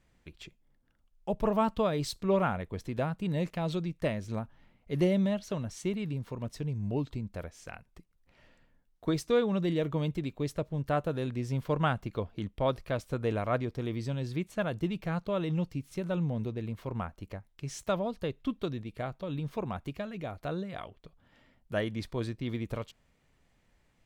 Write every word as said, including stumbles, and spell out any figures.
Ho provato a esplorare questi dati nel caso di Tesla ed è emersa una serie di informazioni molto interessanti. Questo è uno degli argomenti di questa puntata del Disinformatico, il podcast della radio-televisione svizzera dedicato alle notizie dal mondo dell'informatica, che stavolta è tutto dedicato all'informatica legata alle auto. Dai dispositivi di tracciamento